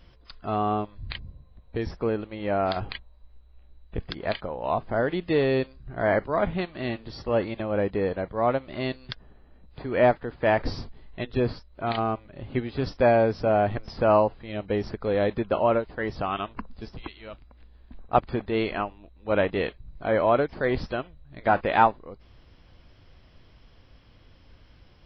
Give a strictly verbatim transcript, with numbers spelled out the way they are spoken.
Um, basically, let me uh, get the echo off. I already did. Alright, I brought him in, just to let you know what I did. I brought him in to After Effects, and just, um, he was just as uh, himself, you know, basically. I did the auto trace on him, just to get you up, up to date on what I did. I auto traced him, and got the out